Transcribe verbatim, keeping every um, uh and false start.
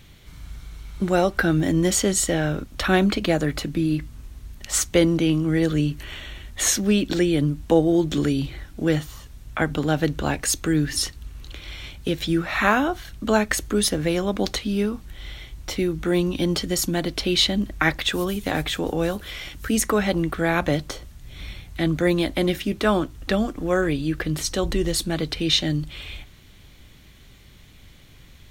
Welcome, and this is a time together to be spending really sweetly and boldly with our beloved black spruce. If you have black spruce available to you to bring into this meditation, actually, the actual oil, please go ahead and grab it and bring it. And if you don't, don't worry, you can still do this meditation